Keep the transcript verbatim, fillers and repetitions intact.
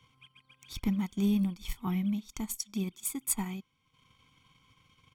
Ich bin Madeleine und ich freue mich, dass du dir diese Zeit